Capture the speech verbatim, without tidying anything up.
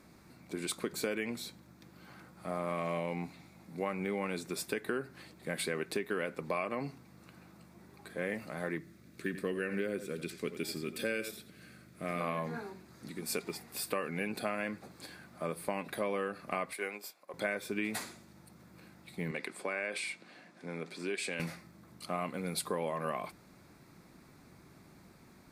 They're just quick settings. Um, one new one is the sticker. You can actually have a ticker at the bottom. Okay, I already pre-programmed it. I just put this as a test. Um, you can set the start and end time, uh, the font color options, opacity. You can make it flash, and then the position, um, and then scroll on or off.